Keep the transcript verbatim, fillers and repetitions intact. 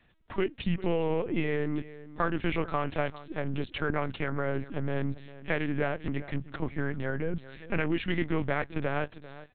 put people in artificial context and just turned on cameras and then edited that into co- coherent narratives. And I wish we could go back to that